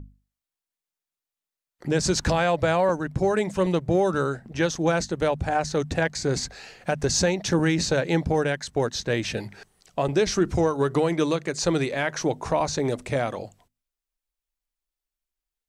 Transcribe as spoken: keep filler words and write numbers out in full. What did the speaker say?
This is Kyle Bauer reporting from the border just west of El Paso, Texas, at the Saint Teresa Import-Export Station. On this report, we're going to look at some of the actual crossing of cattle.